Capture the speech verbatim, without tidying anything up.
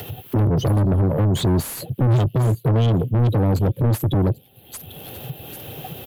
Jerusalemhan on siis yhä paikka niin juutalaisilla kristityillä